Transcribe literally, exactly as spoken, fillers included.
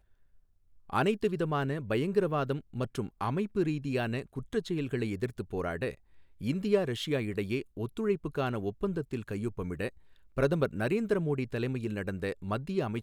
அனைத்து விதமான பயங்கரவாதம் மற்றும் அமைப்பு ரீதியான குற்றச் செயல்களை எதிர்த்துப் போராட இந்தியா ரஷ்யா இடையே ஒத்துழைப்புக்கான ஒப்பந்தத்தில் கையொப்பமிட பிரதமர் நரேந்திர மோடி தலைமையில் நடந்த மத்திய அமைச்சரவைக்